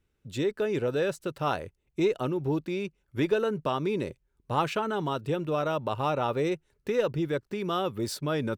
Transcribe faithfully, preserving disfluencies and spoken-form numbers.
જે કંઈ હૃદયસ્થ થાય, એ અનુભૂતિ, વિગલન પામીને, ભાષાના માધ્યમ દ્વારા બહાર આવે, તે અભિવ્યક્તિમાં વિસ્મય નથી.